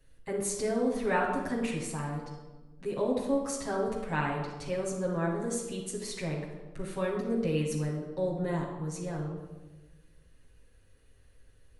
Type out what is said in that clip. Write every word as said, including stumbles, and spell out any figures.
And still, throughout the countryside, the old folks tell with pride tales of the marvelous feats of strength performed in the days when Old Matt was young.